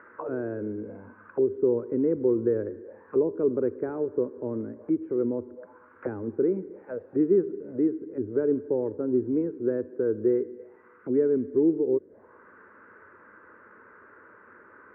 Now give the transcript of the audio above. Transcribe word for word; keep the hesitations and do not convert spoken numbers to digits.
um, also enable the local breakout on each remote country. Yes. This is this is very important. This means that uh, the we have improved.